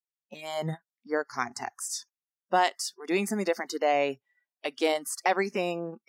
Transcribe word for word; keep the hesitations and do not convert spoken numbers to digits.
in your context. But we're doing something different today. Against everything